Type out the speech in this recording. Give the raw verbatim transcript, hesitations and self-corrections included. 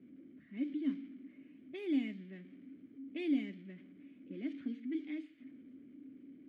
Très bien. Élève. Élève. Élève تخلص بالاس.